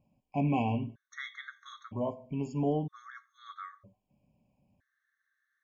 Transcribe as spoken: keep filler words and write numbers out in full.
A man taking a photograph in a small body of water.